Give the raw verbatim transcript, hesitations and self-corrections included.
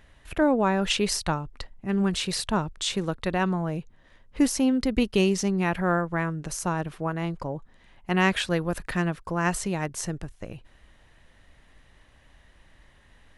After a while she stopped, and when she stopped she looked at Emily, who seemed to be gazing at her around the side of one ankle, and actually with a kind of glassy-eyed sympathy.